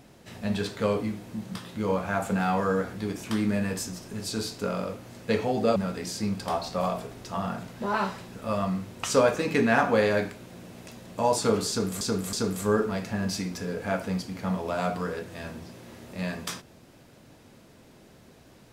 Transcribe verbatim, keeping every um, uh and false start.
and just go, you go a half an hour, do it three minutes. It's, it's just, uh, they hold up. You know, they seem tossed off at the time. Wow. Um, so I think in that way, I also sub sub subvert my tendency to have things become elaborate and and